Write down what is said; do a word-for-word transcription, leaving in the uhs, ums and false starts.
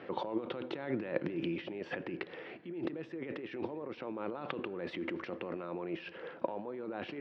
Csak hallgathatják, de végig is nézhetik. Iménti beszélgetésünk hamarosan már látható lesz YouTube csatornámon is. A mai adás